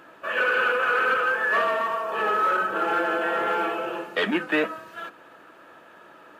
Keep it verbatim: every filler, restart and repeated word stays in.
Emite